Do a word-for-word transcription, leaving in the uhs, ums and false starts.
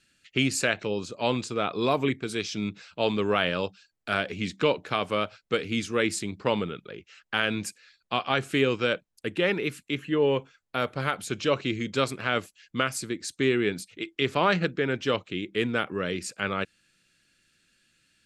He settles onto that lovely position on the rail. Uh, he's got cover, but he's racing prominently. And I, I feel that, again, if if you're uh, perhaps a jockey who doesn't have massive experience, if I had been a jockey in that race and I